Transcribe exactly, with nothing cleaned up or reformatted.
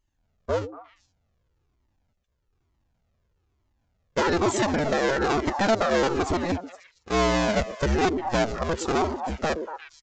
يعني مثلا لو تتكلم عن مثلا التدريب بتاع محمد صلاح